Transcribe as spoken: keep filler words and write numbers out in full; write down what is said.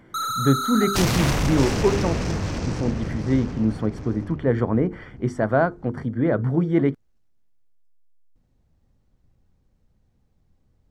de tous les contenus vidéo authentiques qui sont diffusés et qui nous sont exposés toute la journée, et ça va contribuer à brouiller les